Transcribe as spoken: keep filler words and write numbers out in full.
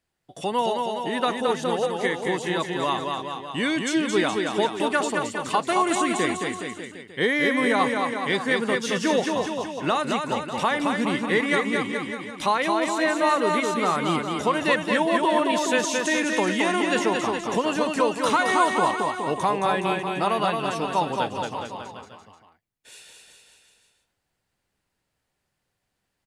この飯田浩司の OK 工事アップは YouTube やポッドキャストに偏りすぎていて エーエム や エフエム の地上波、ラジコ、タイムフリー、エリアフリー、多様性のあるリスナーにこれで平等に接していると言えるんでしょうか。この状況を変えようとはお考えにならないのでしょうか。お答えください。